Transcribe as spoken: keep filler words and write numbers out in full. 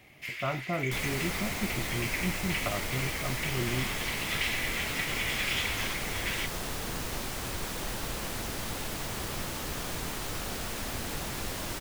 ottanta le sue risorse si sono concentrate nel campo degli